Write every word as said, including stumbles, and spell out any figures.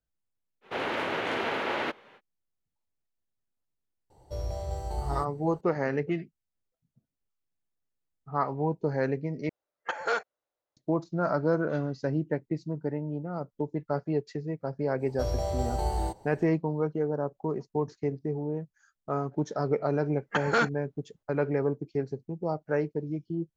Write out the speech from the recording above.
हाँ वो तो है लेकिन, हाँ वो तो है लेकिन एक स्पोर्ट्स ना अगर अ, सही प्रैक्टिस में करेंगी ना आप, तो फिर काफी अच्छे से काफी आगे जा सकती हैं आप। मैं तो यही कहूंगा कि अगर आपको स्पोर्ट्स खेलते हुए अ, कुछ अग, अलग लगता है कि मैं कुछ अलग लेवल पे खेल सकती हूँ, तो आप ट्राई करिए कि